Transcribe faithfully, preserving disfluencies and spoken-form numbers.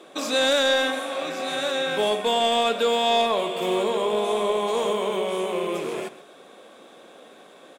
بابا دعا کن